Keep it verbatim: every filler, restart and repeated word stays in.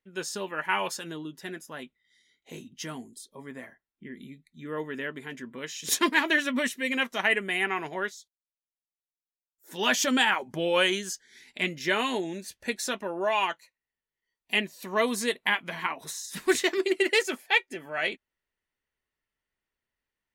the silver house, and the lieutenant's like, hey, Jones, over there. You're, you, you're over there behind your bush. Somehow there's a bush big enough to hide a man on a horse. Flush them out, boys. And Jones picks up a rock and throws it at the house. Which, I mean, it is effective, right?